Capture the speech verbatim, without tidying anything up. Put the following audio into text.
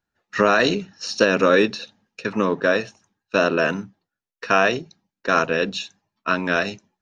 Rhai, steroid, cefnogaeth, felen, cau, garej, angau.